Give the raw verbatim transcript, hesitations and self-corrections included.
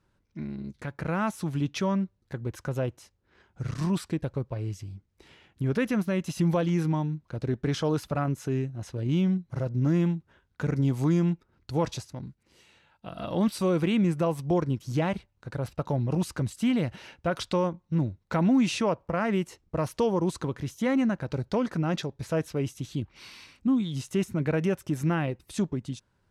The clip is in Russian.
как раз увлечен, как бы это сказать, русской такой поэзией. Не вот этим, знаете, символизмом, который пришел из Франции, а своим родным, корневым творчеством. Он в свое время издал сборник «Ярь», как раз в таком русском стиле, так что, ну, кому еще отправить простого русского крестьянина, который только начал писать свои стихи? Ну, естественно, Городецкий знает всю поэтическую